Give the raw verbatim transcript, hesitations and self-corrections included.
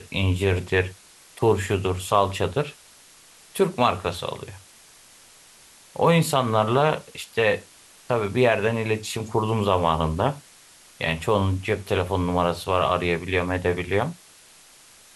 incirdir, turşudur, salçadır. Türk markası oluyor. O insanlarla işte tabii bir yerden iletişim kurduğum zamanında, yani çoğunun cep telefon numarası var, arayabiliyorum, edebiliyorum.